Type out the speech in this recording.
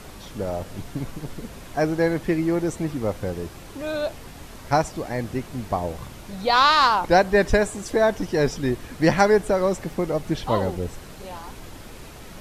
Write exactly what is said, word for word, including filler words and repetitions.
Schlafen. Also deine Periode ist nicht überfällig? Nö. Hast du einen dicken Bauch? Ja. Dann der Test ist fertig, Ashley. Wir haben jetzt herausgefunden, ob du schwanger oh. bist.